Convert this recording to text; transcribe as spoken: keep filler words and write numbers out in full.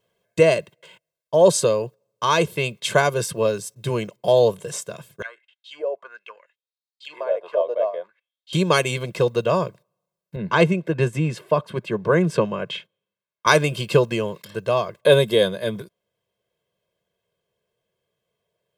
dead. Also, I think Travis was doing all of this stuff, right? He opened the door. He, he might have killed the dog. dog. He might have even killed the dog. Hmm. I think the disease fucks with your brain so much. I think he killed the the dog. And again, and